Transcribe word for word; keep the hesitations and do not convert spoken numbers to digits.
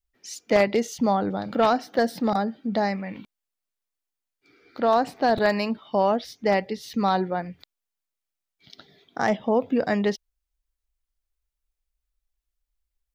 That is small one. Cross the small diamond. Cross the running horse. That is small one. I hope you understand.